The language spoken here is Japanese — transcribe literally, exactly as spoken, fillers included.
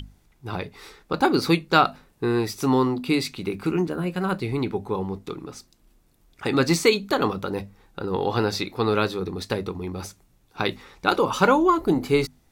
はい。まあ、多分そういった、うん、質問形式で来るんじゃないかなというふうに僕は思っております。はい。まあ、実際行ったらまたね、あの、お話、このラジオでもしたいと思います。はい。であとは、ハローワークに提出